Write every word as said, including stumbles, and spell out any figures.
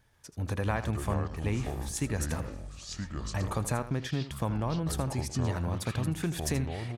unter der Leitung von Leif Sigerstam. Ein Konzertmitschnitt vom neunundzwanzigsten Januar zweitausendfünfzehn